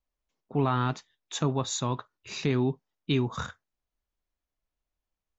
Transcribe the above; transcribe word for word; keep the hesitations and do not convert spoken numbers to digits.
gwlad, tywysog, lliw, uwch.